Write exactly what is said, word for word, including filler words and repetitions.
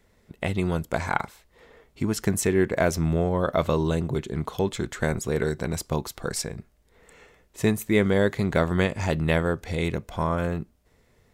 anyone's behalf. He was considered as more of a language and culture translator than a spokesperson. Since the American government had never paid upon